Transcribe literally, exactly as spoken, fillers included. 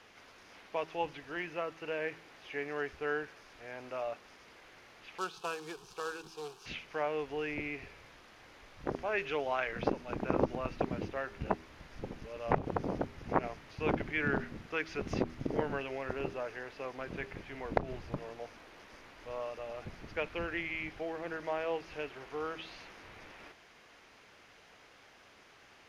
About twelve degrees out today. It's January third, and uh, it's first time getting started, so it's probably probably July or something like that was the last time I started it. But uh, you know, so the computer thinks it's warmer than what it is out here, so it might take a few more pulls than normal. But uh, it's got thirty-four hundred miles, has reverse.